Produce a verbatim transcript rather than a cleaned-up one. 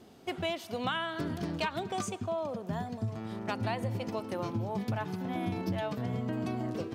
Esse peixe do mar que arranca esse couro da mão, pra trás é ficou teu amor, pra frente é o vento.